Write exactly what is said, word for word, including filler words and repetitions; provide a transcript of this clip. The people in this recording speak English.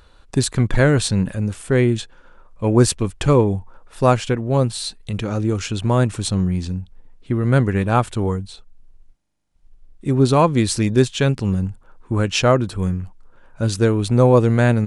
This comparison and the phrase, a wisp of tow, flashed at once into Alyosha's mind for some reason. He remembered it afterwards. It was obviously this gentleman who had shouted to him, as there was no other man in